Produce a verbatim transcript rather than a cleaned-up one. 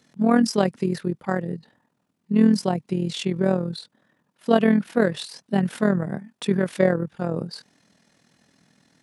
Morns like these we parted. Noons like these she rose, fluttering first, then firmer, to her fair repose.